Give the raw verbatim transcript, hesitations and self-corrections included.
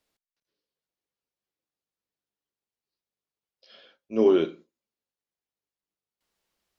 Null.